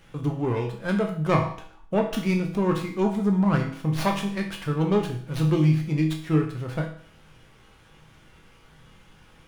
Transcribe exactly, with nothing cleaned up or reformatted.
of the world and of God ought to gain authority over the mind from such an external motive as a belief in its curative effect.